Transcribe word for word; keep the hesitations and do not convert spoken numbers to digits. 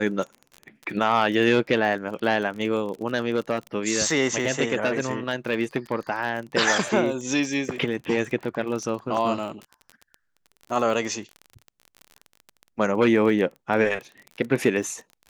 No, no, yo digo que la del, la del amigo, un amigo toda tu vida. Sí, sí, Imagínate sí, que estás en sí. una entrevista importante o así. sí, sí, sí. Que le tienes que tocar los ojos. No, no, no. No, no la verdad que sí. Bueno, voy yo, voy yo. A ver, ¿qué prefieres?